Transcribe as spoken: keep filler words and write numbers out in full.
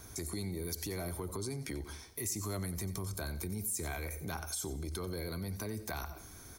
e quindi respirare qualcosa in più. È sicuramente importante iniziare da subito, avere la mentalità